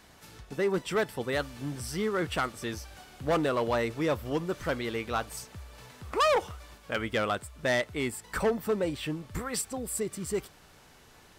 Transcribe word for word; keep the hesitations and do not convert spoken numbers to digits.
They were dreadful. They had zero chances. one nil away. We have won the Premier League, lads. Woo! There we go, lads. There is confirmation. Bristol City sick.